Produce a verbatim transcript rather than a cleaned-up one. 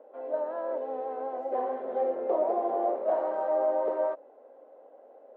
Ça ne répond pas.